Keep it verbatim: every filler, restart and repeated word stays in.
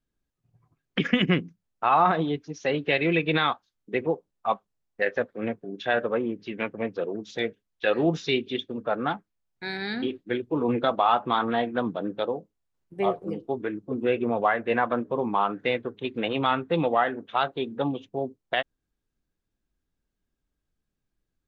हाँ, ये चीज सही कह रही हो, लेकिन हाँ देखो, अब जैसे अब तुमने पूछा है तो भाई ये चीज मैं तुम्हें जरूर से जरूर से ये चीज तुम करना हम्म। कि बिल्कुल उनका बात मानना एकदम बंद करो। और बिल्कुल। उनको बिल्कुल जो है कि मोबाइल देना बंद करो। मानते हैं तो ठीक, नहीं मानते मोबाइल उठा के एकदम उसको